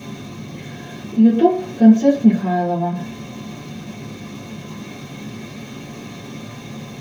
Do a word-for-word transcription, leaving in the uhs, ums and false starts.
ютуб концерт Михайлова.